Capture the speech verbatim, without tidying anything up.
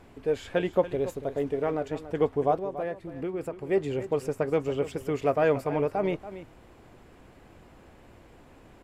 I też helikopter jest to taka integralna część tego pływadła. Tak jak były zapowiedzi, że w Polsce jest tak dobrze, że wszyscy już latają samolotami,